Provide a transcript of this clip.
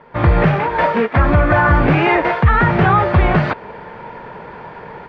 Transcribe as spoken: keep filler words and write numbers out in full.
You come around here, I don't feel